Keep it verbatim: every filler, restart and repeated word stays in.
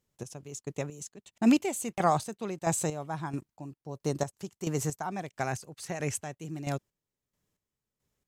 tässä viisikymmentä ja viisikymmentä. No miten sitten ero? Se tuli tässä jo vähän, kun puhuttiin tästä fiktiivisestä amerikkalaisupseerista, että ihminen joutuu